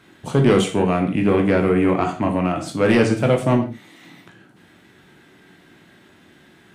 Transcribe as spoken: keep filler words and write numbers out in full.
خیلی هاش واقعا ایدئالگرایی و احمقانه است، ولی از این طرف هم